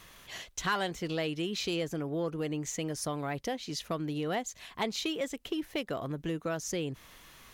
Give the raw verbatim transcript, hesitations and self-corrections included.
Talented lady, she is an award-winning singer-songwriter. She's from the U S, and she is a key figure on the bluegrass scene.